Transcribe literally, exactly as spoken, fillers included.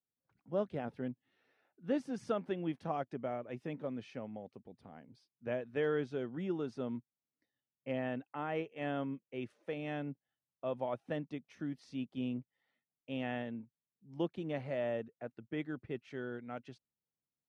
Well, Catherine, this is something we've talked about, I think, on the show multiple times, that there is a realism, and I am a fan of authentic truth-seeking and looking ahead at the bigger picture, not just